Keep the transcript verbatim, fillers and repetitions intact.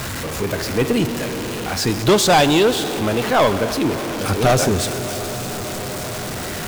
no fue taximetrista. Hace dos años manejaba un taxímetro. Hasta hace dos años.